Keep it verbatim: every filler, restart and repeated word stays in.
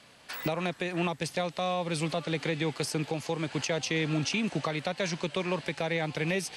Dar una peste alta, rezultatele cred eu că sunt conforme cu ceea ce muncim, cu calitatea jucătorilor pe care îi antrenezi